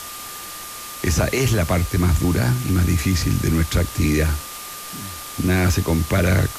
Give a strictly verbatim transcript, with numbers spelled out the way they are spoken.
Esa es la parte más dura y más difícil de nuestra actividad. Nada se compara